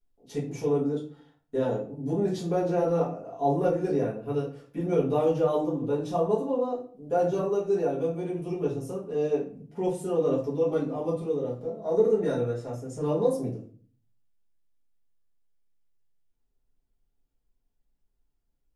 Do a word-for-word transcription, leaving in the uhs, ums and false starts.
çekmiş olabilir. Yani bunun için bence hani alınabilir yani. Hani bilmiyorum, daha önce aldım mı? Ben hiç almadım ama bence alınabilir yani. Ben böyle bir durum yaşasam e, profesyonel olarak da normal amatör olarak da alırdım yani ben şahsen. Sen almaz mıydın?